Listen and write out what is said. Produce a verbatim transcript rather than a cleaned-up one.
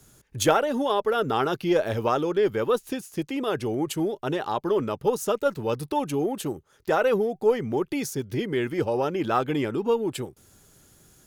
જ્યારે હું આપણા નાણાકીય અહેવાલોને વ્યવસ્થિત સ્થિતિમાં જોઉં છું અને આપણો નફો સતત વધતો જોઉં છું, ત્યારે હું કોઈ મોટી સિદ્ધિ મેળવી હોવાની લાગણી અનુભવું છું.